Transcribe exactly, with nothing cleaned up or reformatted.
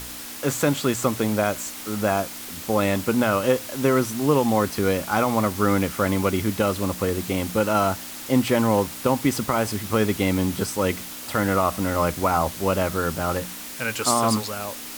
essentially something that's that bland. But no, it, there was a little more to it. I don't want to ruin it for anybody who does want to play the game. But uh, in general, don't be surprised if you play the game and just like turn it off and are like, wow, whatever about it. And it just um, fizzles out.